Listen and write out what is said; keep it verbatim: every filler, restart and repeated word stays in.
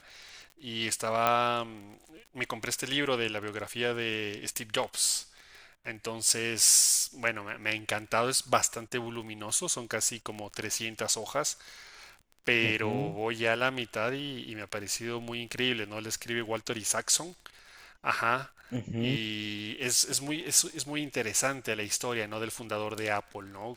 Y estaba, mm, me compré este libro de la biografía de Steve Jobs. Entonces, bueno, me, me ha encantado, es bastante voluminoso, son casi como trescientas hojas, pero Ujú. voy ya a la mitad y, y me ha parecido muy increíble, ¿no? Le escribe Walter Isaacson, ajá, Ujú. y es, es muy, es, es muy interesante la historia, ¿no? Del fundador de Apple, ¿no?